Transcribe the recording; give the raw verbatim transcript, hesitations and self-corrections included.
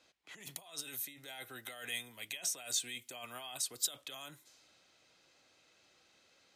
pretty positive feedback regarding my guest last week, Don Ross. What's up, Don?